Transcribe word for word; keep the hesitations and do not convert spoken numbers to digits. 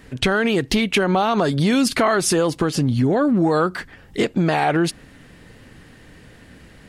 Attorney, a teacher, a mom, a used car salesperson, your work, it matters.